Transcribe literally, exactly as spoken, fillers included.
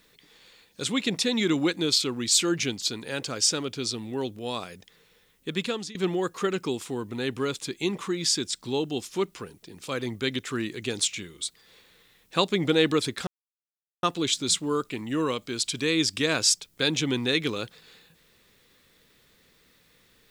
As we continue to witness a resurgence in anti-Semitism worldwide, it becomes even more critical for B'nai B'rith to increase its global footprint in fighting bigotry against Jews. Helping B'nai B'rith accomplish this work in Europe is today's guest, Benjamin Nagala.